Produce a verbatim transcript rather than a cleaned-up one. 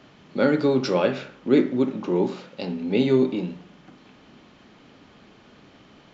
Marigold Drive Redwood Grove and Mayo Inn